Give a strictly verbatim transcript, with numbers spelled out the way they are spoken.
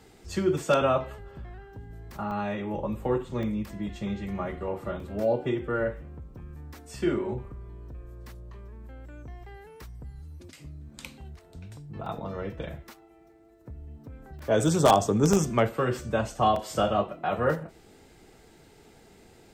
To the setup, I will unfortunately need to be changing my girlfriend's wallpaper to that one right there. Guys, this is awesome. This is my first desktop setup ever.